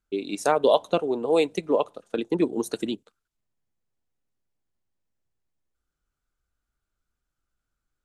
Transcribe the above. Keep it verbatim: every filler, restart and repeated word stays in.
يساعده اكتر وان هو ينتج له اكتر، فالاتنين بيبقوا مستفيدين.